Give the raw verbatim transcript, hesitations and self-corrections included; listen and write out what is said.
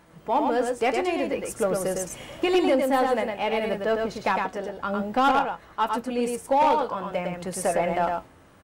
Bombers detonated the explosives, killing themselves in an area in the Turkish capital, Ankara, after police called on them to surrender.